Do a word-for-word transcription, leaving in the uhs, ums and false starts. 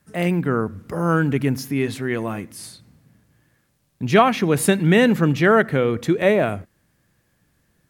anger burned against the Israelites. And Joshua sent men from Jericho to Ai.